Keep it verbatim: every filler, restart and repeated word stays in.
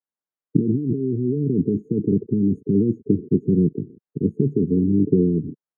Не треба говорити, що перед нами столичка і черепи. Ось це займається.